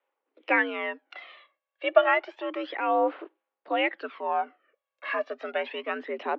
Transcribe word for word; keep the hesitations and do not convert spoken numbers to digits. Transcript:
Daniel, wie bereitest du dich auf Projekte vor? Hast du zum Beispiel ganz viel Tabs